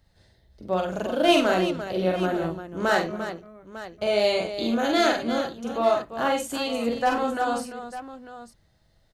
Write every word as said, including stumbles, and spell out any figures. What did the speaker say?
Tipo, re mal el hermano, mal, mal. Eh, y Mana, no, tipo, ay sí, divirtámonos.